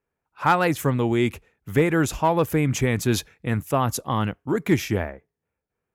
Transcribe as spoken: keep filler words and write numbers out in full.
Highlights from the week, Vader's Hall of Fame chances and thoughts on Ricochet.